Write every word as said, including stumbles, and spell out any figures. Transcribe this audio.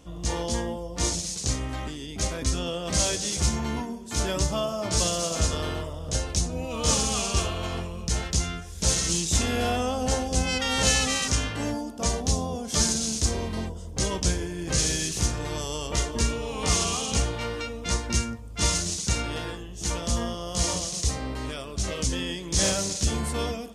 离开可爱的故乡哈巴那，你想不到我是多么悲伤，天上飘着明亮金色